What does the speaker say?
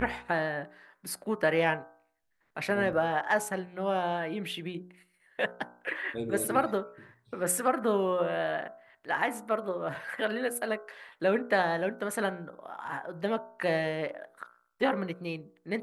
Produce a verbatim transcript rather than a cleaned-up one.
راح آه، بسكوتر يعني، عشان اه. يبقى اسهل ان هو يمشي بيه. حلو بس أوي. برضه بس برضه آه، لا، عايز برضه خليني اسالك. لو انت لو انت مثلا قدامك آه، اختيار من اتنين، ان